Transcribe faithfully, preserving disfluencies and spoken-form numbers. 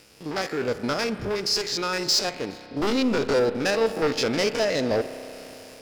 record of nine point six nine seconds, winning the gold medal for Jamaica in the